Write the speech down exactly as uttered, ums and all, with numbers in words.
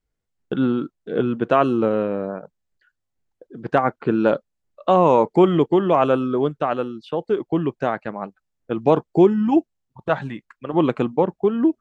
ال... البتاع ال... بتاعك ال... اه كله كله على ال... وانت على الشاطئ كله بتاعك يا معلم. البار كله متاح ليك، ما انا بقول لك البار كله